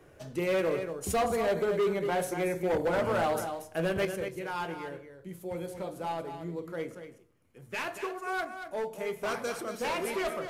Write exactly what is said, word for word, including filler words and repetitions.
did or something that they're being investigated for, whatever else, and then they say, get out of here before this comes out and you look crazy. If that's going on, okay, fine. That's what I'm saying. That's different.